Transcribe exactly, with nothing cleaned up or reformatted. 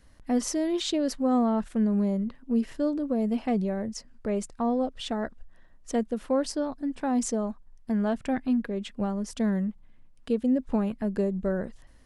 As soon as she was well off from the wind, we filled away the head yards, braced all up sharp, set the foresail and trysail, and left our anchorage well astern, giving the point a good berth.